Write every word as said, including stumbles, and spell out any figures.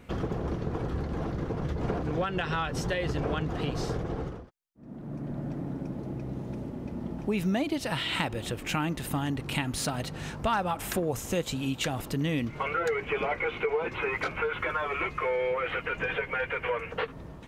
and wonder how it stays in one piece. We've made it a habit of trying to find a campsite by about four thirty each afternoon. Andre, would you like us to wait so you can first go and have a look, or is it a designated one?